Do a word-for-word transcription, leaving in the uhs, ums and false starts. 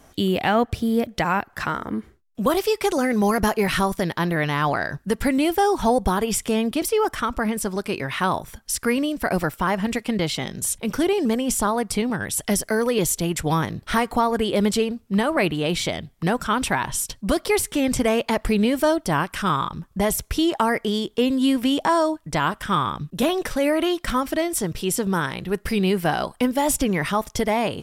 E L P dot com. What if you could learn more about your health in under an hour? The Prenuvo Whole Body Scan gives you a comprehensive look at your health, screening for over five hundred conditions, including many solid tumors as early as stage one. High-quality imaging, no radiation, no contrast. Book your scan today at Prenuvo dot com. That's P R E N U V O dot com. Gain clarity, confidence, and peace of mind with Prenuvo. Invest in your health today.